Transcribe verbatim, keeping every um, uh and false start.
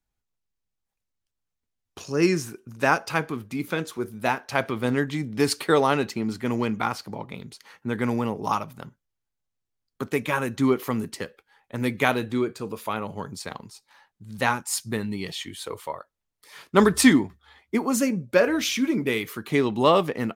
plays that type of defense with that type of energy, this Carolina team is going to win basketball games, and they're going to win a lot of them. But they got to do it from the tip, and they got to do it till the final horn sounds. That's been the issue so far. Number two, it was a better shooting day for Caleb Love and